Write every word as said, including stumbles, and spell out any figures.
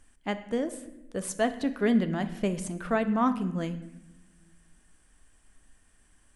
At this, the spectre grinned in my face and cried mockingly,